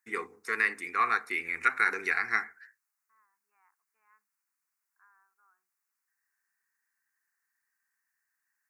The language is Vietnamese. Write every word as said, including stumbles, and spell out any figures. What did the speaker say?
Ví dụ, cho nên chuyện đó là chuyện rất là đơn giản ha.